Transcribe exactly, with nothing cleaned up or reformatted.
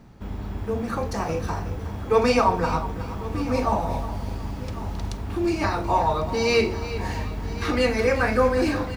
ดวงไม่เข้าใจค่ะดวงไม่ยอมรับดวงไม่ออกดวงไม่อยากออกอะพี่ทำยังไงได้ไหมดวงไม่อยาก